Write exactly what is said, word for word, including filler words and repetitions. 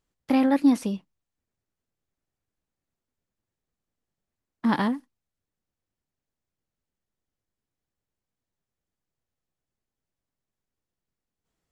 Trailernya sih. Ah, ah.